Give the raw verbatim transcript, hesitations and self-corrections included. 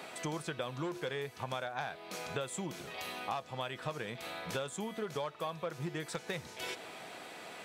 Store से download करें हमारा ऐप द सूत्र। आप हमारी खबरें द सूत्र डॉट कॉम पर भी देख सकते हैं।